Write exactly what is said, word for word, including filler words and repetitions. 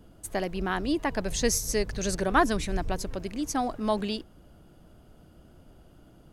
z telebimami, tak aby wszyscy, którzy zgromadzą się na placu pod Iglicą, mogli